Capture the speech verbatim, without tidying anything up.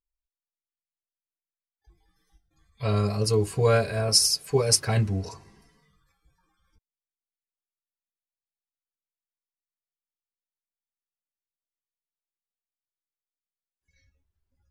Äh, also vorerst, vorerst kein Buch.